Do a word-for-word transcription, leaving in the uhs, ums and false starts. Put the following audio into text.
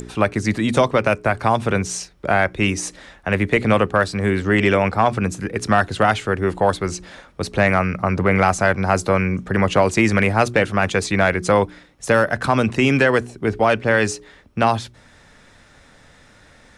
Like, as you, you talk about that, that confidence uh, piece, and if you pick another person who's really low on confidence, it's Marcus Rashford, who of course was was playing on, on the wing last night and has done pretty much all season when he has played for Manchester United. So is there a common theme there with, with wide players not